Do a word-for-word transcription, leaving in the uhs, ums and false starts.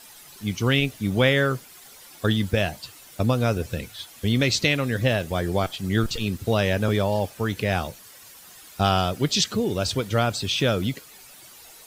You drink, you wear, or you bet, among other things. I mean, you may stand on your head while you're watching your team play. I know you all freak out, uh, which is cool. That's what drives the show. You